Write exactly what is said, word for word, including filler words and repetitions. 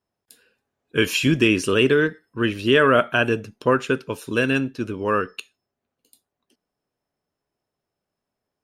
A few days later, Rivera added the portrait of Lenin to the work.